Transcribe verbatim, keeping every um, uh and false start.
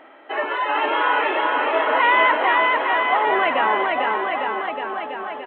Oh my God. Oh my God.